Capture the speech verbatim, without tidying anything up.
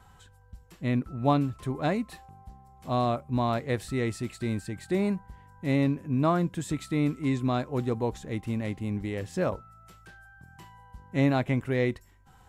and one to eight are my F C A sixteen sixteen, and nine to sixteen is my AudioBox eighteen eighteen V S L. And I can create